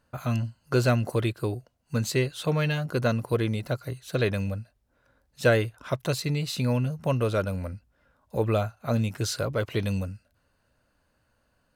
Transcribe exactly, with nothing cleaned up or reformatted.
आं गोजाम घड़ीखौ मोनसे समायना गोदान घड़ीनि थाखाय सोलायदोंमोन, जाय हाप्तासेनि सिङावनो बन्द जादोंमोन, अब्ला आंनि गोसोआ बायफ्लेदोंमोन।